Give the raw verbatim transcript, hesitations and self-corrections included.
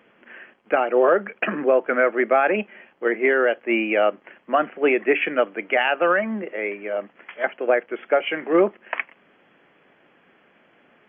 dot org. Welcome, everybody. We're here at the uh, monthly edition of The Gathering, a uh, afterlife discussion group.